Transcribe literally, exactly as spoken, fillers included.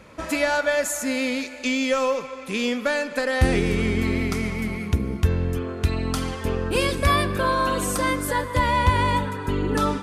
Ti avessi io ti inventerei il tempo senza te.